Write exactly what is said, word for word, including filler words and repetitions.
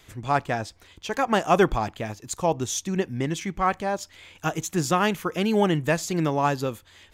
from podcasts, check out my other podcast. It's called the Student Ministry Podcast. Uh, it's designed for anyone investing in the lives of